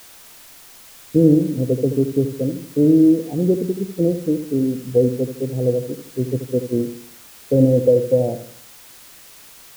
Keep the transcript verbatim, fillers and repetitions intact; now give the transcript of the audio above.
হুম, এটা তো good question. তুই আমি যতটুকু শুনেছি তুই বই পড়তে ভালোবাসিস। এই ক্ষেত্রে তুই টেনে এটা একটা